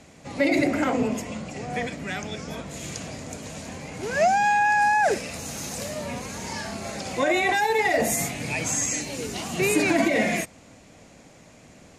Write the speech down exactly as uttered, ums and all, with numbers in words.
Maybe the ground won't. Maybe the gravel won't. Woo! What do you notice? Nice. Science.